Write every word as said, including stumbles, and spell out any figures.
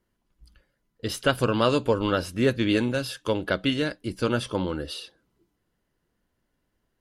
Está formado por unas diez viviendas con capilla y zonas comunes.